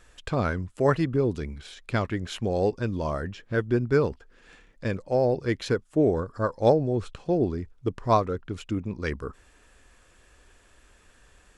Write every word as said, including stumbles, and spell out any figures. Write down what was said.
time, forty buildings, counting small and large, have been built, and all except four are almost wholly the product of student labor.